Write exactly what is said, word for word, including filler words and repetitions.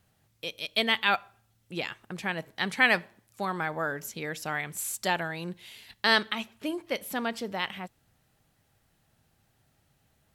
and I, I yeah, I'm trying to, I'm trying to form my words here. Sorry, I'm stuttering. Um, I think that so much of that has